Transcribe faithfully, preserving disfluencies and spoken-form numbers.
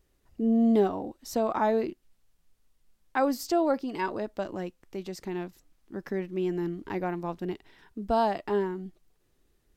No. So I, I was still working at W I P, but like they just kind of recruited me and then I got involved in it. But, um,